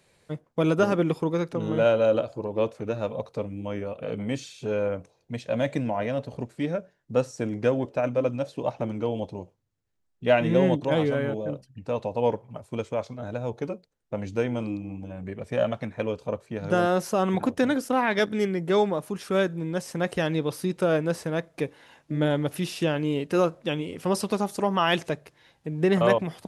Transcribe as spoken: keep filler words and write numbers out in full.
ولا دهب اللي خروجات اكتر من لا ميه؟ لا لا، خروجات في دهب اكتر من ميه. مش مش اماكن معينه تخرج فيها، بس الجو بتاع البلد نفسه احلى من جو مطروح. يعني جو امم مطروح ايوه عشان ايوه هو فهمت. منطقه تعتبر مقفوله شويه عشان اهلها وكده، فمش دايما بيبقى فيها اماكن حلوه يتخرج فيها يوم ده ص- انا لما كده كنت وكده. هناك الصراحه عجبني ان الجو مقفول شويه، ان الناس هناك يعني بسيطه، الناس هناك ما ما فيش يعني تقدر يعني في مصر بتعرف تروح مع عيلتك. الدنيا هناك اه